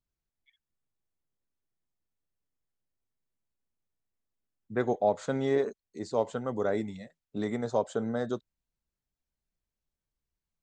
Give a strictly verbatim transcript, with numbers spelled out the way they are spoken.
देखो ऑप्शन ये, इस ऑप्शन में बुराई नहीं है, लेकिन इस ऑप्शन में जो